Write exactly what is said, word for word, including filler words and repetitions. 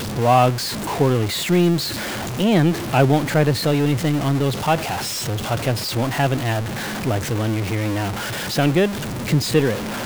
blogs, quarterly streams, and I won't try to sell you anything on those podcasts. Those podcasts won't have an ad like the one you're hearing now. Sound good? Consider it.